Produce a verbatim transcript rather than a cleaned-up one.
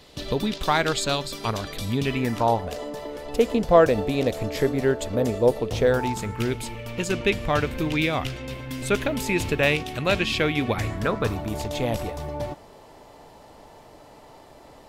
but we pride ourselves on our community involvement. Taking part in being a contributor to many local charities and groups is a big part of who we are. So come see us today and let us show you why nobody beats a champion.